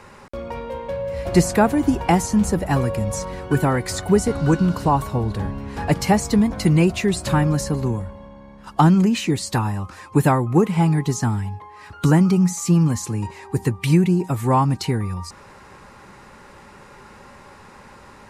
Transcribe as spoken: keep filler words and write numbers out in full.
Discover the essence of elegance with our exquisite wooden cloth holder, a testament to nature's timeless allure. Unleash your style with our wood hanger design, blending seamlessly with the beauty of raw materials.